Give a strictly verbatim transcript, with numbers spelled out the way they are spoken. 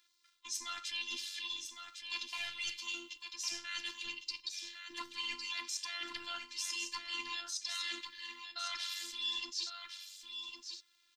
It's not really free, it's not really everything. It is manipulated. The video and stand alone to see the video stand. Our feet, our feet.